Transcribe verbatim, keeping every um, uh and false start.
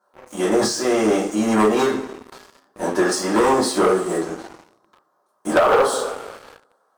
Y en ese ir y venir entre el silencio y, el, y la voz,